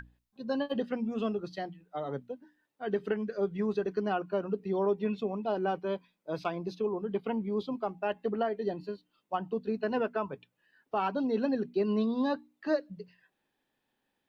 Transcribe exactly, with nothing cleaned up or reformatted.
തന്നെ different views ഉണ്ട് Christianity അകത്ത്. ഡിഫറെന്റ് വ്യൂസ് എടുക്കുന്ന ആൾക്കാരുണ്ട്, തിയോളജിയൻസും ഉണ്ട്, അല്ലാത്ത സയന്റിസ്റ്റുകളും ഉണ്ട്. ഡിഫറെന്റ് വ്യൂസും കമ്പാറ്റബിൾ ആയിട്ട് ജെനസിസ് വൺ ടു ത്രീ തന്നെ വെക്കാൻ പറ്റും. അപ്പൊ അത് നിലനിൽക്കെ നിങ്ങൾക്ക്